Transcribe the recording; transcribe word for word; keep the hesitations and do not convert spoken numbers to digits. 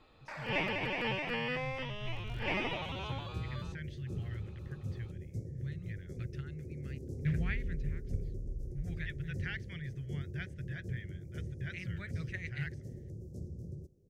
You can essentially borrow into perpetuity. When, you know, a time we might... And why even taxes? Okay, yeah, but the tax money is the one... That's the debt payment. That's the debt and service. What, okay, taxes.